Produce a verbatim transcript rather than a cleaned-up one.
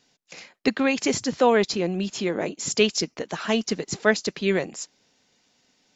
The greatest authority on meteorites stated that the height of its first appearance